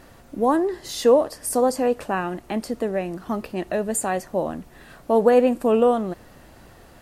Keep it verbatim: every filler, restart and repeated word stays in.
One short, solitary clown entered the ring honking an oversized horn, while waving forlornly